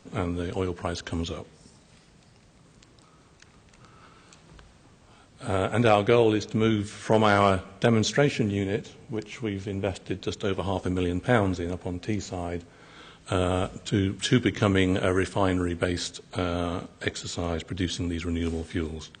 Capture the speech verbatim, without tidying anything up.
and the oil price comes up. Uh, and our goal is to move from our demonstration unit, which we've invested just over half a million pounds in up on Teesside, uh, to, to becoming a refinery-based uh, exercise producing these renewable fuels.